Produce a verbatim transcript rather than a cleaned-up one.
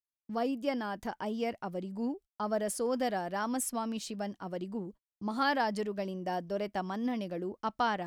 ವೈದ್ಯನಾಥ ಅಯ್ಯರ್ ಅವರಿಗೂ ಅವರ ಸೋದರ ರಾಮಸ್ವಾಮಿ ಶಿವನ್ ಅವರಿಗೂ ಮಹಾರಾಜರುಗಳಿಂದ ದೊರೆತ ಮನ್ನಣೆಗಳು ಅಪಾರ.